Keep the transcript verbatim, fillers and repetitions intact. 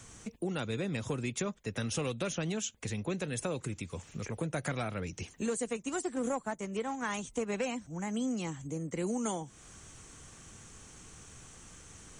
Una bebé, mejor dicho, de tan solo dos años, que se encuentra en estado crítico. Nos lo cuenta Carla Arrabeiti. Los efectivos de Cruz Roja atendieron a este bebé, una niña de entre uno